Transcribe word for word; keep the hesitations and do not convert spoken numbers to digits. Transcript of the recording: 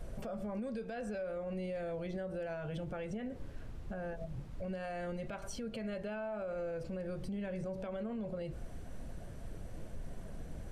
Enfin, nous, de base, on est originaire de la région parisienne. Euh, on, a, on est parti au Canada euh, parce qu'on avait obtenu la résidence permanente, donc on est